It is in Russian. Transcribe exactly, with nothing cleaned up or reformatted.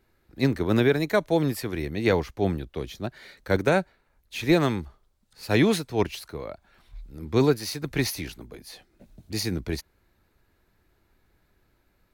Инга, вы наверняка помните время, я уж помню точно, когда членом Союза творческого было действительно престижно быть. Действительно престижно.